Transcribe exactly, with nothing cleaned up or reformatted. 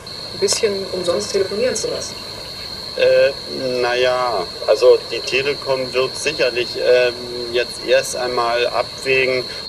ein bisschen umsonst telefonieren zu lassen? Äh, naja, also die Telekom wird sicherlich ähm, jetzt erst einmal abwägen,